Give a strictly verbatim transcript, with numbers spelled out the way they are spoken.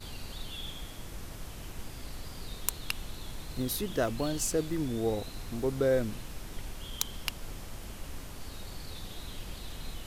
Nsu da bɔnsa bi mu wɔ mbobaa mu.